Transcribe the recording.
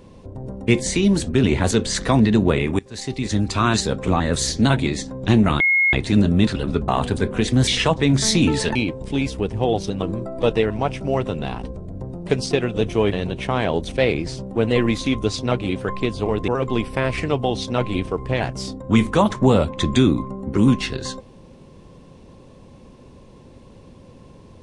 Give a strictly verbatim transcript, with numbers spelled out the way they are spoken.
It seems Billy has absconded away with the city's entire supply of Snuggies, and right in the middle of the part of the Christmas shopping season. Deep fleece with holes in them, but they're much more than that. Consider the joy in a child's face when they receive the Snuggie for kids or the horribly fashionable Snuggie for pets. We've got work to do, Brooches.